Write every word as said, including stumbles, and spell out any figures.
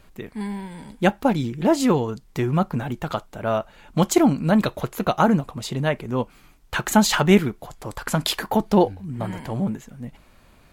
て、うん、やっぱりラジオで上手くなりたかったら、もちろん何かコツがあるのかもしれないけど、たくさん喋ること、たくさん聞くことなんだと思うんですよね。